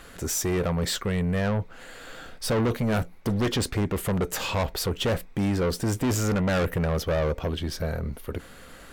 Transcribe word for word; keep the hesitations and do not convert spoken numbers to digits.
to see it on my screen now. So looking at the richest people from the top, so Jeff Bezos, this this is an American now as well, apologies um, for the